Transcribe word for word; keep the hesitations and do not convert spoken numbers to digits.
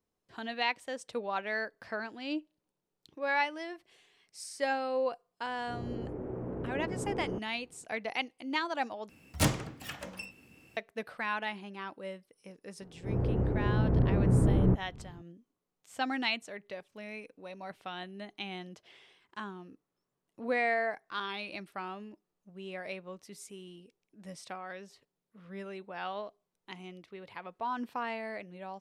ton of access to water currently where I live. So um, I would have to say that nights are, de- and now that I'm old, like the crowd I hang out with is, is a drinking crowd. I would say that um, summer nights are definitely way more fun, and um, where I am from, we are able to see the stars really well, and we would have a bonfire and we'd all